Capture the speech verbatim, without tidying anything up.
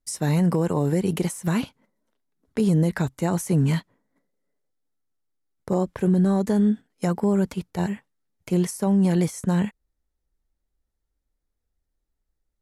Husveien går over i gressvei, begynner Katja å synge. På promenaden jag går och tittar, till sång jag lyssnar.